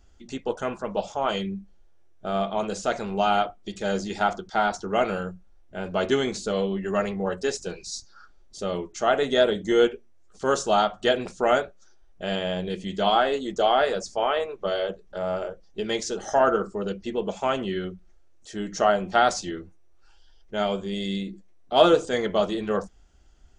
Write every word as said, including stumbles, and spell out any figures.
people come from behind uh, on the second lap because you have to pass the runner, and by doing so you're running more distance. So try to get a good first lap, get in front, and if you die, you die, that's fine, but uh, it makes it harder for the people behind you to try and pass you. Now the other thing about the indoor